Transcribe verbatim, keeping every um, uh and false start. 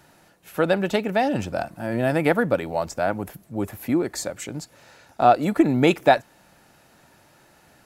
for them to take advantage of that. I mean, I think everybody wants that, with with a few exceptions. Uh, you can make that